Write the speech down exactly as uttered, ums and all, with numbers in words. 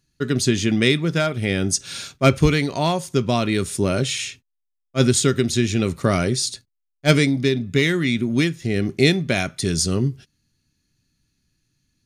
circumcision made without hands, by putting off the body of flesh, by the circumcision of Christ, having been buried with him in baptism,